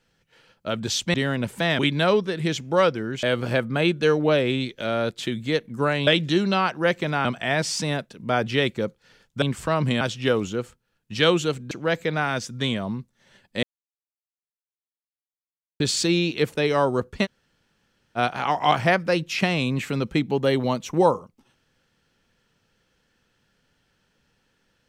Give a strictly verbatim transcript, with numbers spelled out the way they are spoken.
of despair during the famine. We know that his brothers have, have made their way uh, to get grain. They do not recognize him as sent by Jacob. They from him as Joseph. Joseph recognized them and to see if they are repentant. Uh, or, or have they changed from the people they once were?